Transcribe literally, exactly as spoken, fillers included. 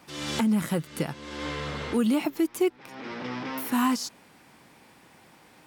أنا أخذته ولعبتك فاش